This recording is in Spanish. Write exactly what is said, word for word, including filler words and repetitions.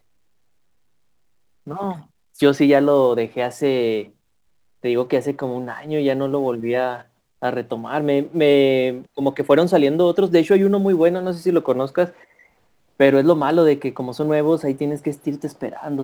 No, yo sí ya lo dejé hace, te digo que hace como un año, ya no lo volví a, a retomar. Me, me, como que fueron saliendo otros. De hecho, hay uno muy bueno, no sé si lo conozcas, pero es lo malo de que como son nuevos, ahí tienes que irte esperando.